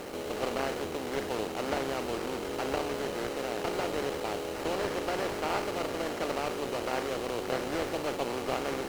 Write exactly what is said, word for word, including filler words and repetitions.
तो फरमाया कि तुम ये पढ़ो, अल्लाह यहाँ मौजूद, अल्लाह मुझे देख रहा है, अल्लाह मेरे साथ। सोने से पहले सात मरतबा इन कलमात को दोहरा लिया करो, सर्दियों को मैं रोजाना ये